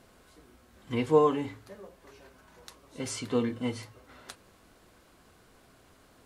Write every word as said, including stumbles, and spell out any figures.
nei fori e si toglie, eh,